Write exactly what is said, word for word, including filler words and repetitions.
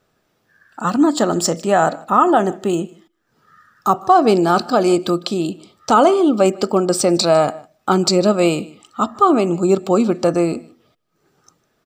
அருணாச்சலம் செட்டியார் ஆள் அனுப்பி அப்பாவின் நாற்காலியை தூக்கி தலையில் வைத்து கொண்டு சென்ற அன்றிரவே அப்பாவின் உயிர் போய்விட்டது.